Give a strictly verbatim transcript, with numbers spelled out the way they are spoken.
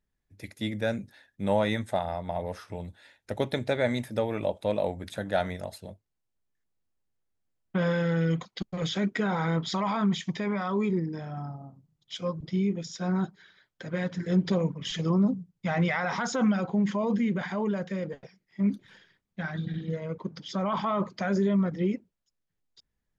التكتيك ده ان هو ينفع مع برشلونة. انت كنت متابع مين في دوري الابطال او بتشجع مين اصلا؟ آه كنت بشجع بصراحة، مش متابع أوي الماتشات دي، بس أنا تابعت الإنتر وبرشلونة، يعني على حسب ما أكون فاضي بحاول أتابع. فاهم؟ يعني آه، كنت بصراحة كنت عايز ريال مدريد،